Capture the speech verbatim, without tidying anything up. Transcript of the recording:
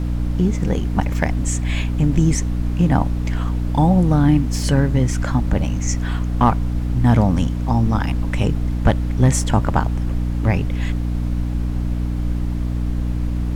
easily, my friends. And these, you know, online service companies are not only online, okay, but let's talk about them, right?